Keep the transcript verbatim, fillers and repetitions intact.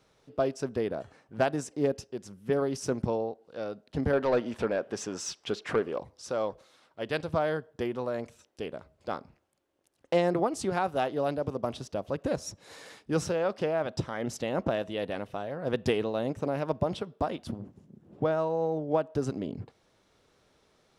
bytes of data. That is it. It's very simple. Uh, compared to like Ethernet, this is just trivial. So identifier, data length, data, done. And once you have that, you'll end up with a bunch of stuff like this. You'll say, okay, I have a timestamp, I have the identifier, I have a data length, and I have a bunch of bytes. Well, what does it mean?